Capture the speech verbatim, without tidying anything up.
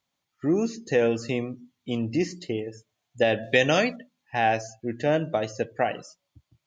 Roose tells him in distaste that Benoit has returned by surprise.